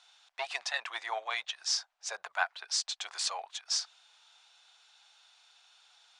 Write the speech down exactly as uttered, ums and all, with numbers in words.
"Be content with your wages," said the Baptist to the soldiers.